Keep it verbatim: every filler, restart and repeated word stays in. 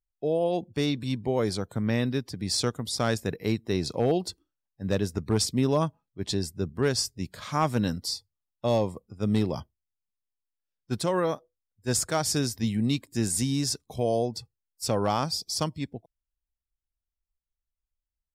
all baby boys are commanded to be circumcised at eight days old, and that is the bris milah, which is the bris, the covenant of the milah. The Torah discusses the unique disease called tsaras. Some people